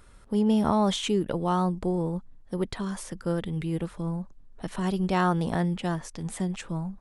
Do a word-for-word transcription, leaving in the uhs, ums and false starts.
We may all shoot a wild bull that would toss the good and beautiful by fighting down the unjust and sensual.